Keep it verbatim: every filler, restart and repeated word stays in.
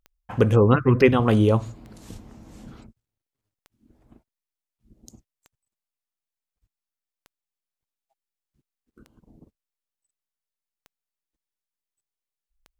Bình thường á, routine ông là gì không?